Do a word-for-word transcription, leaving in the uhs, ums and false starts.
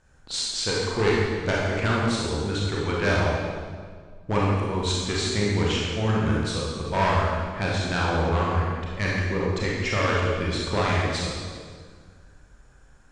said Craig at the counsel of Mister Waddell. One of the most distinguished ornaments of the bar has now arrived and will take charge of his clients.